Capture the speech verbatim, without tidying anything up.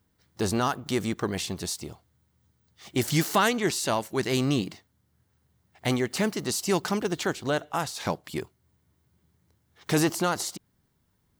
does not give you permission to steal. If you find yourself with a need and you're tempted to steal, come to the church. Let us help you. Because it's not stealing.